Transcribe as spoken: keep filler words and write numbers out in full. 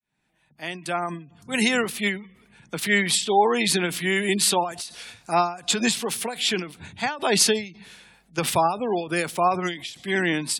And um, we're going to hear a few a few stories and a few insights uh, to this reflection of how they see the Father or their fathering experience